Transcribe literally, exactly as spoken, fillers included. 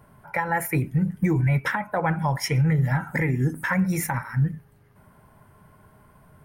กาฬสินธุ์อยู่ในภาคตะวันออกเฉียงเหนือหรือภาคอีสาน